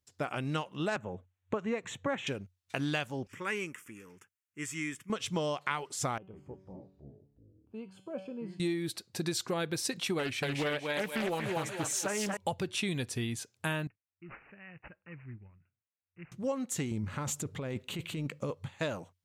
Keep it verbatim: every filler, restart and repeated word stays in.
that are not level, but the expression a level playing field is used much more outside of football. The expression is used to describe a situation where, where everyone has the same opportunities and is fair to everyone. If one team has to play kicking uphill,